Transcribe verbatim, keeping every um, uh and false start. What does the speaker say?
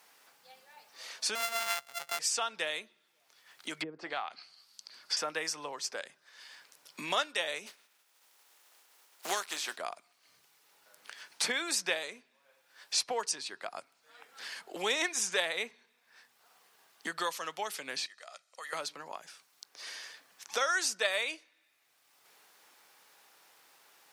So Sunday, you'll give it to God. Sunday's the Lord's day. Monday, work is your God. Tuesday, sports is your God. Wednesday, your girlfriend or boyfriend is your God, or your husband or wife. Thursday,